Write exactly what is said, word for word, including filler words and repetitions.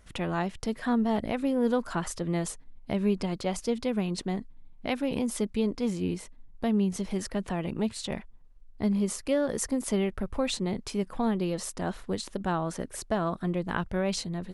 afterlife to combat every little costiveness, every digestive derangement, every incipient disease by means of his cathartic mixture, and his skill is considered proportionate to the quantity of stuff which the bowels expel under the operation of